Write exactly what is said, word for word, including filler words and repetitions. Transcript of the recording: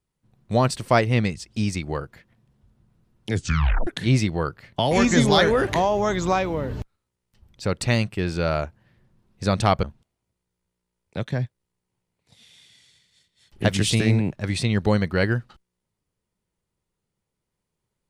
wants to fight him, it's easy work. It's work. Easy work. All work easy is work. light work? All work is light work. So Tank is uh he's on top of him. Okay. Have you seen have you seen your boy McGregor?